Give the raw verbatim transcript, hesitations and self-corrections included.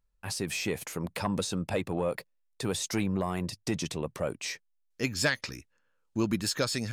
Massive shift from cumbersome paperwork to a streamlined digital approach. Exactly. We'll be discussing